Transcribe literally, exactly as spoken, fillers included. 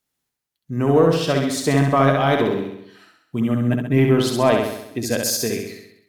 Nor shall you stand by idly when your neighbor's life is at stake.